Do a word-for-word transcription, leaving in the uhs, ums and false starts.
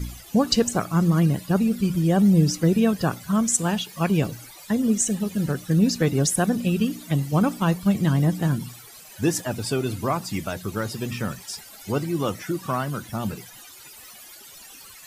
More tips are online at w b b m news radio dot com slash audio. I'm Lisa Hilgenberg for News Radio seven eighty and one oh five point nine F M. This episode is brought to you by Progressive Insurance. Whether you love true crime or comedy,